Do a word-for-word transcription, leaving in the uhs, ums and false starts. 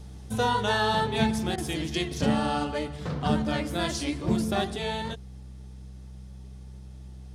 Stal nám, jak jsme si vždy přáli, a tak z našich ústatěn